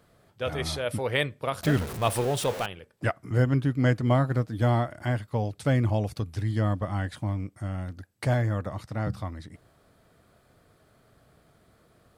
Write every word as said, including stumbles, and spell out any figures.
Dat ja. is uh, voor hen prachtig, Tuurlijk. maar voor ons wel pijnlijk. Ja, we hebben natuurlijk mee te maken dat het jaar eigenlijk al tweeënhalf tot drie jaar bij Ajax gewoon uh, de keiharde achteruitgang is.